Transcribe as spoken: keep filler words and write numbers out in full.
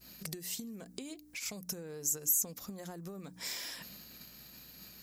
de film et chanteuse. Son premier album